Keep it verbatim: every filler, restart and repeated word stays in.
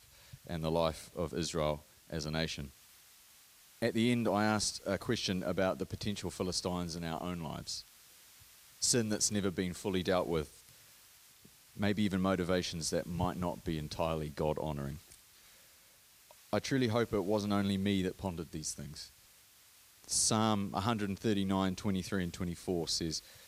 and the life of Israel as a nation. At the end, I asked a question about the potential Philistines in our own lives. Sin that's never been fully dealt with, maybe even motivations that might not be entirely God-honouring. I truly hope it wasn't only me that pondered these things. Psalm one thirty-nine, twenty-three and twenty-four says,